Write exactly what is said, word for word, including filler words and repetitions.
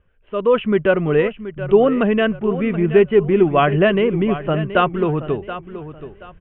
सदोष मीटरमुळे दोन महिन्यांपूर्वी विजेचे बिल वाढल्याने मी संतापलो होतो।